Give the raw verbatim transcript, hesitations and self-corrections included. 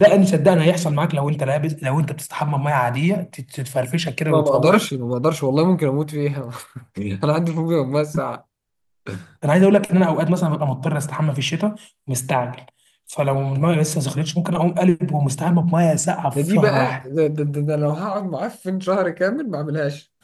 لا انت صدقني هيحصل معاك لو انت لابس، لو انت بتستحمى بميه عاديه تت- تتفرفشك كده ما وتفضلك. بقدرش ما بقدرش والله، ممكن اموت فيها. انا عندي فوبيا من الميه الساقعه. انا عايز اقول لك ان انا اوقات مثلا ببقى مضطر استحمى في الشتاء مستعجل، فلو الميه لسه ما سخنتش ممكن اقوم قلب ومستحمى بميه ساقعه ده دي في بقى واحد. ده, ده, ده, ده لو هقعد معفن شهر كامل ما اعملهاش.